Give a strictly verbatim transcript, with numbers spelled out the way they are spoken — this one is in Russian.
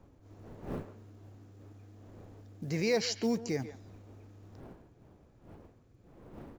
две штуки